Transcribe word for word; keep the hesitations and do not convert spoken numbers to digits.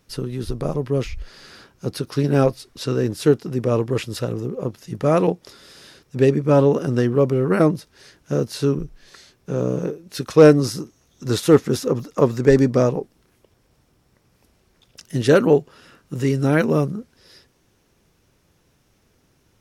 So use a bottle brush uh, to clean out. So they insert the bottle brush inside of the, of the bottle, the baby bottle, and they rub it around uh, to uh, to cleanse the surface of of the baby bottle. In general, the nylon